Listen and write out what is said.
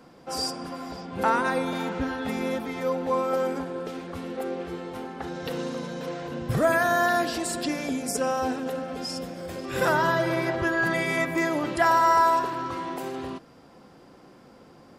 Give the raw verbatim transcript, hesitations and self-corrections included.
I believe your word, precious Jesus. I